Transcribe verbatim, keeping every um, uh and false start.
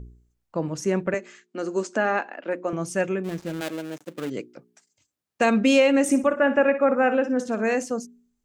como siempre, nos gusta reconocerlo y mencionarlo en este proyecto. También es importante recordarles nuestras redes sociales.